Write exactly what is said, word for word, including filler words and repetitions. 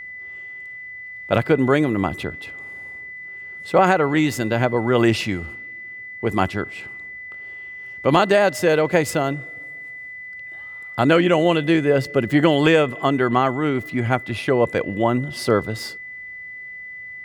But I couldn't bring them to my church. So I had a reason to have a real issue with my church. But my dad said, okay, son, I know you don't want to do this, but if you're going to live under my roof, you have to show up at one service